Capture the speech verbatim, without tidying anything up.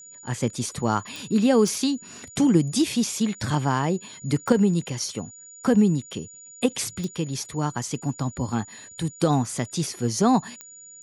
à cette histoire. Il y a aussi tout le difficile travail de communication, communiquer, expliquer l'histoire à ses contemporains, tout en satisfaisant